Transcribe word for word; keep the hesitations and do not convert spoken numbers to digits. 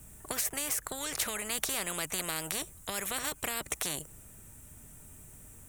उसने स्कूल छोड़ने की अनुमति मांगी और वह प्राप्त की।